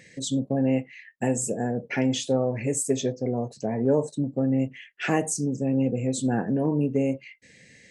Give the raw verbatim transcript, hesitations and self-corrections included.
میکنه، از پنج تا حسش اطلاعات دریافت میکنه، حدس میزنه، بهش معنا میده.